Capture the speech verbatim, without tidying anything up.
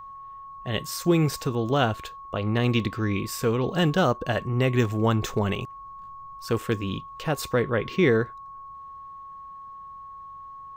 and it swings to the left by ninety degrees, so it'll end up at negative one twenty. So for the cat sprite right here,